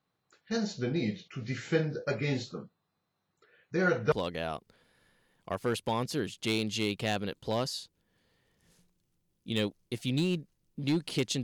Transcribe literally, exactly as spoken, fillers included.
Hence the need to defend against them. They are plug out. Our first sponsor is J and J Cabinet Plus. You know, if you need new kitchen